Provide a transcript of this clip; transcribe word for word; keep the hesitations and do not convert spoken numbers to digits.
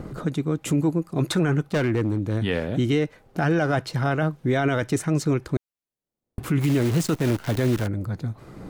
커지고 중국은 엄청난 흑자를 냈는데 예. 이게 달러가치 하락, 위안화가치 상승을 통해 불균형이 해소되는 과정이라는 거죠.